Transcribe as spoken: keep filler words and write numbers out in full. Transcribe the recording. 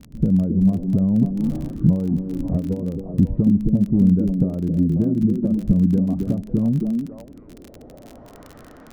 Isso é mais uma ação. Nós agora estamos concluindo essa área de delimitação e demarcação.